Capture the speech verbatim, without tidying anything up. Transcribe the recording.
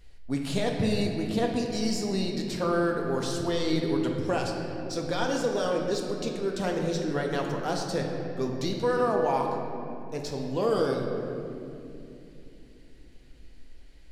We can't be we can't be easily deterred or swayed or depressed. So God is allowing this particular time in history right now for us to go deeper in our walk and to learn